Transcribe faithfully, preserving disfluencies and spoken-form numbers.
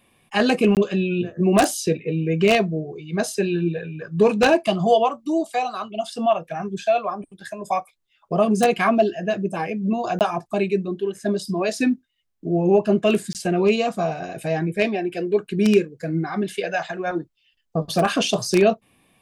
قال لك الممثل اللي جابه يمثل الدور ده كان هو برضه فعلا عنده نفس المرض، كان عنده شلل وعنده تخلف عقلي، ورغم ذلك عمل الاداء بتاع ابنه اداء عبقري جدا طول الخمس مواسم، وهو كان طالب في الثانويه، ف... فيعني فاهم يعني كان دور كبير وكان عامل فيه اداء حلو قوي. فبصراحه الشخصيات